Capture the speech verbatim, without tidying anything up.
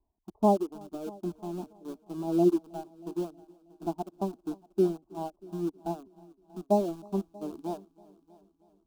I tried it one day sometime afterwards when my lady came to the room, and I had a fancy of seeing how it moved about, and very uncomfortable it was.